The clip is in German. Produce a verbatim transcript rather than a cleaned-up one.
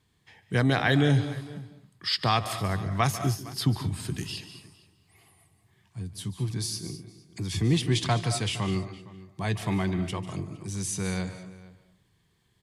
Wir haben ja eine Startfrage. Was ist Zukunft für dich? Also Zukunft ist, also für mich, mich treibt das ja schon weit von meinem Job an. Es ist, äh,